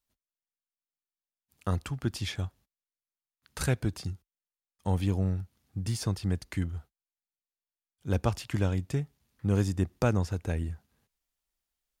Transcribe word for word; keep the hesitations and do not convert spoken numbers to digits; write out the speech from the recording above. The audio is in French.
Un tout petit chat, très petit, environ dix centimètres cubes. La particularité ne résidait pas dans sa taille.